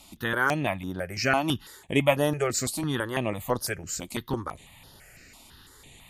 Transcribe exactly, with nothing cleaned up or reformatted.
Teheran, Ali Larijani, ribadendo il sostegno iraniano alle forze russe che combattono.